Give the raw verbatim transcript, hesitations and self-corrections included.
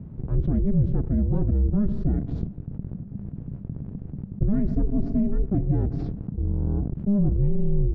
I'm sorry, Hebrews chapter eleven and verse six. A very simple statement, but yet full of meaning.